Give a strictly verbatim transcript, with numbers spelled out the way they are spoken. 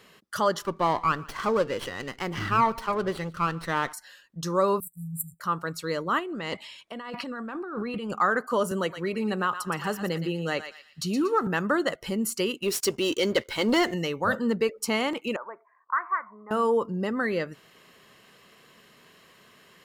college football on television and how television contracts drove conference realignment. And I can remember reading articles and like reading them out to my husband and being like, do you remember that Penn State used to be independent and they weren't in the Big Ten? You know, like I had no memory of